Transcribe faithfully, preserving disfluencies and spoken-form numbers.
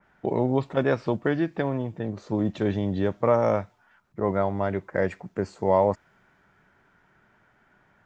Pô, eu gostaria super de ter um Nintendo Switch hoje em dia pra jogar um Mario Kart com o pessoal.